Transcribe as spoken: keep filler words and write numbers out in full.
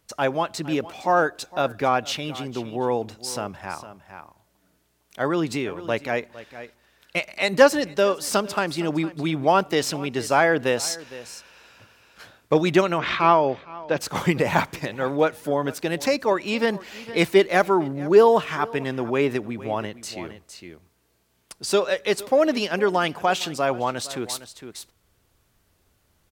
I want to be a part of God changing the world somehow. I really do. Like I, and doesn't it though, sometimes, you know, we, we want this and we desire this, but we don't know how that's going to happen or what form it's going to take, or even if it ever will happen in the way that we want it to. So it's one of the underlying questions I want us to explore.